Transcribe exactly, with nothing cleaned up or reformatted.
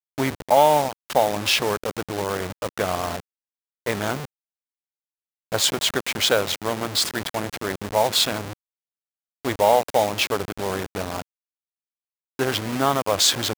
We've all fallen short of the glory of God. Amen? That's what Scripture says, Romans three twenty-three. We've all sinned. We've all fallen short of the glory of God. There's none of us who's